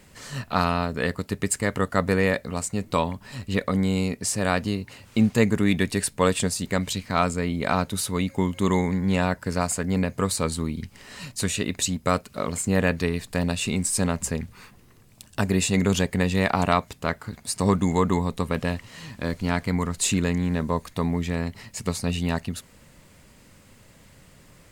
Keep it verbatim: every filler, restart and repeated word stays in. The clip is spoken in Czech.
A jako typické pro kabily je vlastně to, že oni se rádi integrují do těch společností, kam přicházejí a tu svoji kulturu nějak zásadně neprosazují. Což je i případ vlastně Redy v té naší inscenaci. A když někdo řekne, že je Arab, tak z toho důvodu ho to vede k nějakému rozčílení nebo k tomu, že se to snaží nějakým